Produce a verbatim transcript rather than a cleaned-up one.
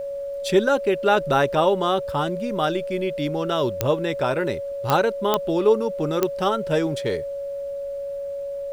છેલ્લા કેટલાક દાયકાઓમાં ખાનગી માલિકીની ટીમોના ઉદ્ભવને કારણે ભારતમાં પોલોનું પુનરુત્થાન થયું છે.